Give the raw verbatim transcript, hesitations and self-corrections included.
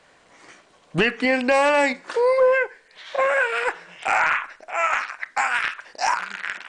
Wypierdalaj!